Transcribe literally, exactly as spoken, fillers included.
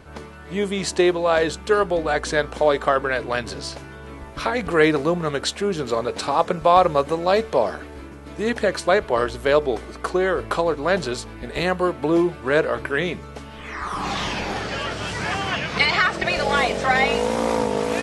U V stabilized durable Lexan polycarbonate lenses. High-grade aluminum extrusions on the top and bottom of the light bar. The Apex light bar is available with clear or colored lenses in amber, blue, red, or green. And it has to be the lights, right?